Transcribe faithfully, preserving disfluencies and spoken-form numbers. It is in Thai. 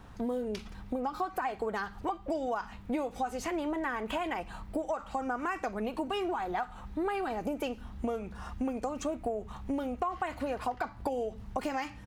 มึงมึงต้องเข้าใจกูนะว่ากูอะอยู่โพสิชันนี้มานานแค่ไหนกูอดทนมามากแต่วันนี้กูไม่ไหวแล้วไม่ไหวแล้วจริงๆมึงมึงต้องช่วยกูมึงต้องไปคุยกับเขากับกูโอเคไหม